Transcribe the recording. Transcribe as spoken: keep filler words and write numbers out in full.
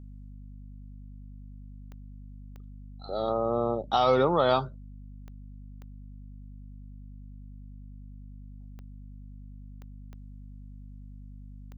ờ ờ đúng rồi không.